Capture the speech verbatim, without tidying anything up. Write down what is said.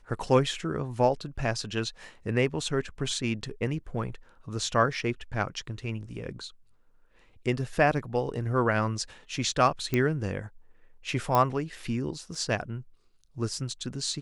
Her cloister of vaulted passages enables her to proceed to any point of the star-shaped pouch containing the eggs. Indefatigable in her rounds, she stops here and there. She fondly feels the satin, listens to the